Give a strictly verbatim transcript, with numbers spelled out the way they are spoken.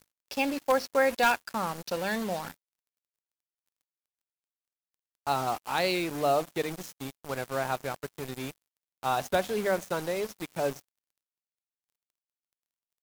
canby foursquare dot com to learn more. Uh, I love getting to speak whenever I have the opportunity, uh, especially here on Sundays, because